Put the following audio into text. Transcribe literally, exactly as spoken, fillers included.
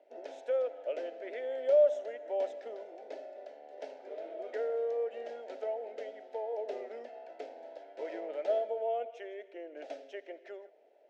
Still, let me hear your sweet voice coo. Girl, you've thrown me for a loop. Oh, you're the number one chick in this chicken coop.